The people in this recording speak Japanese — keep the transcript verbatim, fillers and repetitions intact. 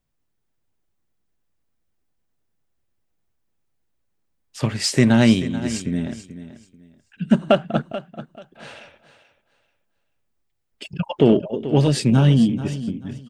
それしてないですね。聞いたこと、私ないですね。